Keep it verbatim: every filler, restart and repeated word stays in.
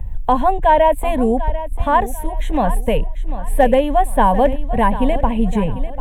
अहंकाराचे रूप फार सूक्ष्म असते. सदैव सावध राहिले पाहिजे.